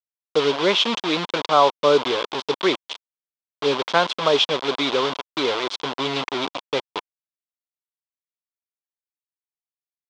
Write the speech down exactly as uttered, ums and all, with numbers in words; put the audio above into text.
The regression to infantile phobia is the breach, where the transformation of libido into fear is conveniently effected.